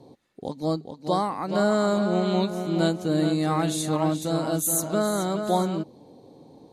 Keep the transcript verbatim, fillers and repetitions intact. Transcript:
وقطعناهم اثنتي عشرة أسباطا